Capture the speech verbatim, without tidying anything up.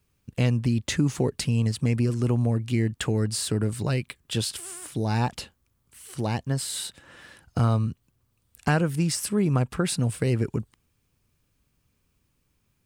And the two fourteen is maybe a little more geared towards sort of like just flat, flatness. Um, out of these three, my personal favorite would